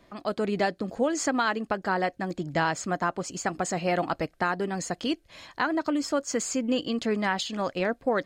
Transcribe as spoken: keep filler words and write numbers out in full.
ang otoridad tungkol sa maaring pagkalat ng tigdas matapos isang pasaherong apektado ng sakit ang nakalusot sa Sydney International Airport